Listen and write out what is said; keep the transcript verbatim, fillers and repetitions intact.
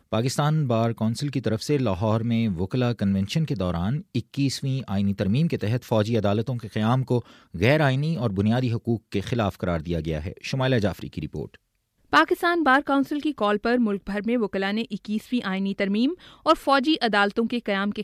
Pakistan bar council की तरफ से लाहौर में वकला कन्वेंशन के दौरान इक्कीसवीं आईनी तरमीम के तहत फ़ौजी अदालतों के क़याम को गैर आईनी और बुनियादी हकूक़ के खिलाफ करार दिया गया है। शुमाइला जाफरी की रिपोर्ट। पाकिस्तान बार काउंसिल की कॉल पर मुल्क भर में वकला ने इक्कीसवीं आईनी तरमीम और फौजी अदालतों के क़याम के